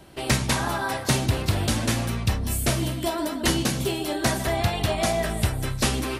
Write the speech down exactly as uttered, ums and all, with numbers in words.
So you're gonna be the king of Las Vegas.